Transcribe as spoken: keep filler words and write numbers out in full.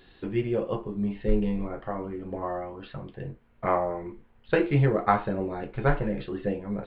a video up of me singing like probably tomorrow or something. Um, so you can hear what I sound like, because I can actually sing. I'm not